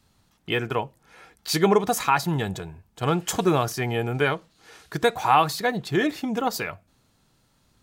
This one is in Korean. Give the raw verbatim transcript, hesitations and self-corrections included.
예를 들어 지금으로부터 사십 년 전 저는 초등학생이었는데요. 그때 과학 시간이 제일 힘들었어요.